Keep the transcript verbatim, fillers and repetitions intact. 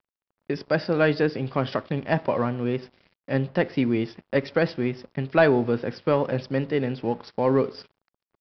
It specializes in constructing airport runways and taxiways, expressways, and flyovers, as well as maintenance works for roads.